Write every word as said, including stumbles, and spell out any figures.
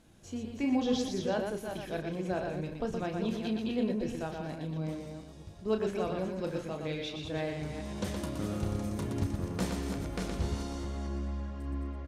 Ты можешь связаться с их организаторами, позвонив им или написав на e-mail. Благословен благословляющий Израиль.